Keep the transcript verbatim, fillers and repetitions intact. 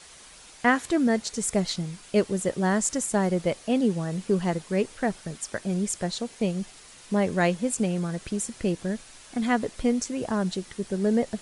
After much discussion, it was at last decided that anyone who had a great preference for any special thing might write his name on a piece of paper and have it pinned to the object with the limit of